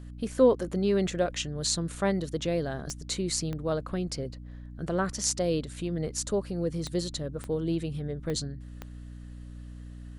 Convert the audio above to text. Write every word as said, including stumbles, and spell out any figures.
He thought that the new introduction was some friend of the jailer, as the two seemed well acquainted, and the latter stayed a few minutes talking with his visitor before leaving him in prison.